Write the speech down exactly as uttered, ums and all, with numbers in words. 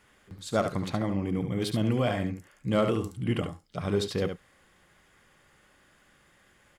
svært at komme i tanke om nogen lige nu, men hvis man nu er en nørdet lytter, der har lyst til at